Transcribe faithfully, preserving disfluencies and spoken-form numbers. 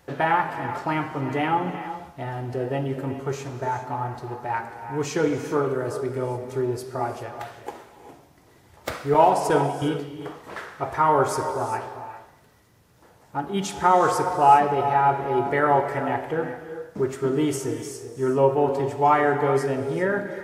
back and clamp them down, and uh, then you can push them back onto the back. We'll show you further as we go through this project. You also need a power supply. On each power supply they have a barrel connector which releases. Your low voltage wire goes in here,